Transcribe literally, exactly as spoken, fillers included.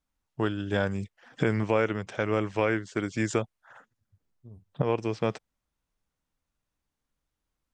وال يعني الانفايرمنت حلوة، الفايبز لذيذة. مم. أنا برضه سمعت.